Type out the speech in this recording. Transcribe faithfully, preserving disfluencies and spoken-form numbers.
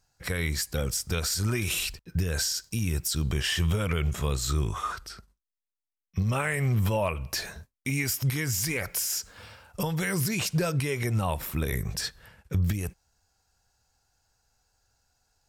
ist als das Licht, das ihr zu beschwören versucht. Mein Wort ist Gesetz, und wer sich dagegen auflehnt, wird